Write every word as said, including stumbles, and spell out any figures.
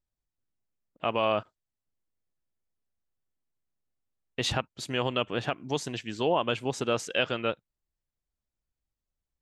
Aber ich habe es mir hundert, ich hab, wusste nicht wieso, aber ich wusste, dass er in der,